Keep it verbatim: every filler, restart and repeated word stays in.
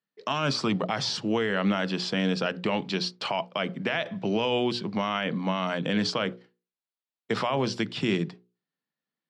honestly, I swear, I'm not just saying this. I don't just talk like that. Blows my mind. And it's like, if I was the kid